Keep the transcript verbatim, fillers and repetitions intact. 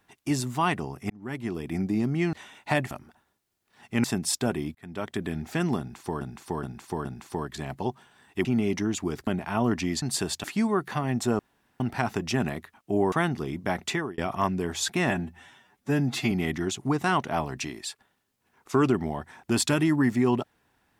is vital in regulating the immune system. In a recent study conducted in Finland, for, for, for, for example, if teenagers with allergies insist on fewer kinds of non-pathogenic or friendly bacteria on their skin than teenagers without allergies. Furthermore, the study revealed